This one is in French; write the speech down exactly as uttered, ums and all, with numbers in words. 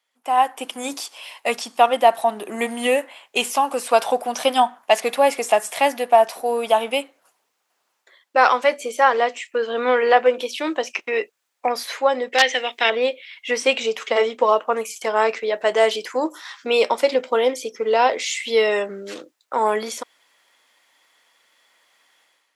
Ta technique euh, qui te permet d'apprendre le mieux et sans que ce soit trop contraignant? Parce que toi, est-ce que ça te stresse de pas trop y arriver? Bah, en fait, c'est ça. Là, tu poses vraiment la bonne question parce que, en soi, ne pas savoir parler, je sais que j'ai toute la vie pour apprendre, et cetera, qu'il n'y a pas d'âge et tout. Mais en fait, le problème, c'est que là, je suis euh, en licence.